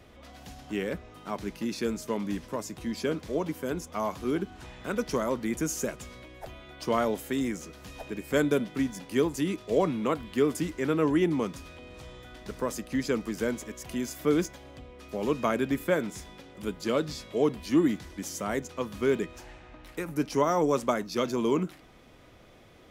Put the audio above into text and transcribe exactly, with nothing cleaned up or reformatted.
Here, applications from the prosecution or defense are heard and the trial date is set. Trial phase. The defendant pleads guilty or not guilty in an arraignment. The prosecution presents its case first, followed by the defense. The judge or jury decides a verdict. If the trial was by judge alone,